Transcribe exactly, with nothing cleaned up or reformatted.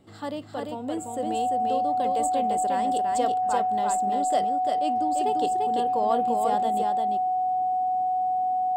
हर एक परफॉर्मेंस में दो दो कंटेस्टेंट नजर आएंगे जब पार्टनर्स मिलकर एक दूसरे के हुनर को और भी ज्यादा